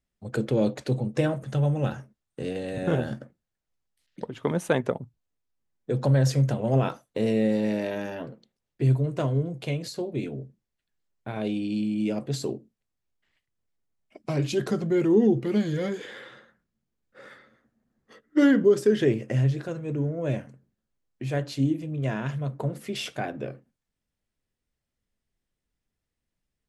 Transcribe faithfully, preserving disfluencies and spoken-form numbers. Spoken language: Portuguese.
Que eu tô, que tô com tempo, então vamos lá. É, Pode começar então. eu começo então, vamos lá. É, pergunta um, quem sou eu? Aí é uma pessoa. A dica número um, peraí, ai. Ai, bocejei. É, a dica número um é: já tive minha arma confiscada.